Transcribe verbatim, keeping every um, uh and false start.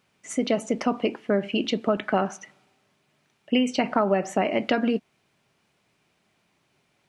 to suggest a topic for a future podcast. Please check our website at w